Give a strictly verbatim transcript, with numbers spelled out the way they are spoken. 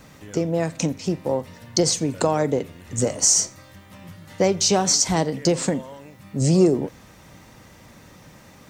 The American people disregarded this. They just had a different view.